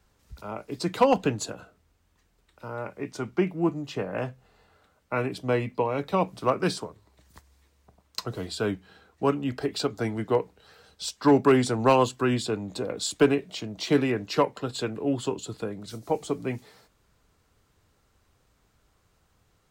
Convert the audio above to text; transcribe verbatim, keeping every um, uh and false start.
Uh, it's a carpenter. Uh, it's a big wooden chair, and it's made by a carpenter, like this one. Okay, so why don't you pick something? We've got strawberries and raspberries and uh, spinach and chilli and chocolate and all sorts of things, and pop something